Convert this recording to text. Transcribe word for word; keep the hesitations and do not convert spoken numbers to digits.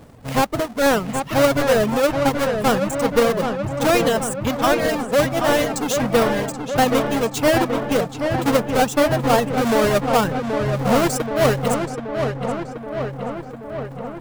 Capitol grounds. However, there are no public funds to build it. Join us in honoring organ, eye, and tissue donors by making a charitable gift to the Threshold of Life Memorial Fund. Your support is